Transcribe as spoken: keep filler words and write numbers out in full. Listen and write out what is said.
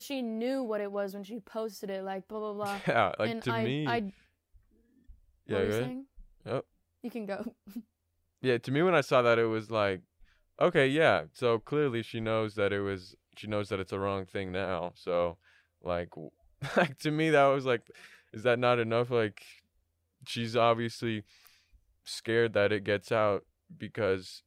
she knew what it was when she posted it, like blah blah blah. Yeah, like and to I, me. I, yeah, what are you saying? Oh. You can go. Yeah, to me when I saw that, it was like, okay, yeah. So clearly she knows that it was. She knows that it's a wrong thing now. So, like, like to me that was like, is that not enough? Like, she's obviously scared that it gets out because